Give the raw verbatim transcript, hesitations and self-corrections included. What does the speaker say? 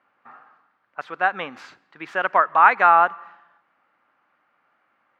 That's what that means, to be set apart by God